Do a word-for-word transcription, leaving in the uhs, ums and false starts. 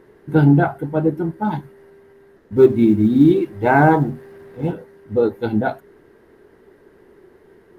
Kita hendak kepada tempat berdiri dan ya, berkehendak